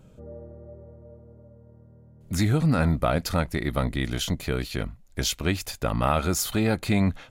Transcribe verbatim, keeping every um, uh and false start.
Sie hören einen Beitrag der Evangelischen Kirche. Es spricht Damaris Freaking